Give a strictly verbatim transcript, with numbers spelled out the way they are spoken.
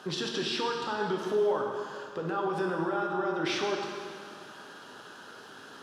It's just a short time before, but now within a rather, rather short